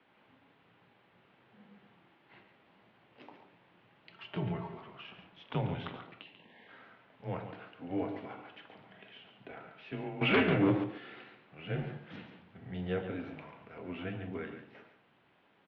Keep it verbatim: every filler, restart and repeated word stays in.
Что, мой хороший? Что, мой сладкий? Вот, вот лапочку малыш. Да, все, уже не вот, уже меня признал, да, уже не боится.